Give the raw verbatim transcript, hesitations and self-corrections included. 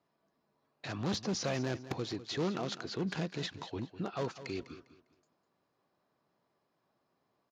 Er musste seine Position aus gesundheitlichen Gründen aufgeben.